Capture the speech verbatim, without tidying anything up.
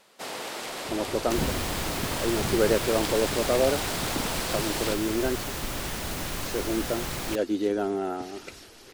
Como flotante, hay una tubería que van por los flotadores, salen por el enganche, se juntan y allí llegan a,